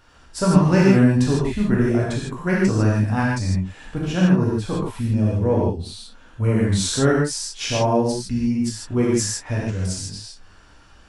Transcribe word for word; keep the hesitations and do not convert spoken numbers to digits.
Somewhat later, until puberty, I took great delight in acting, but generally took female roles, wearing skirts, shawls, beads, wigs, headdresses.